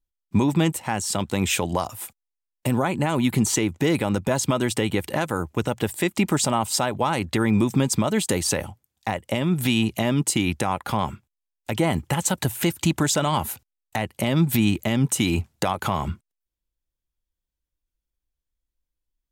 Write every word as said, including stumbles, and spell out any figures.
Movement has something she'll love. And right now you can save big on the best Mother's Day gift ever with up to fifty percent off site-wide during Movement's Mother's Day sale at M V M T dot com. Again, that's up to fifty percent off at M V M T dot com.